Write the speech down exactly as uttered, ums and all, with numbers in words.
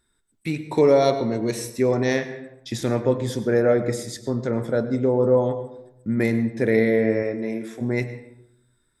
piccola come questione, ci sono pochi supereroi che si scontrano fra di loro, mentre nei fumetti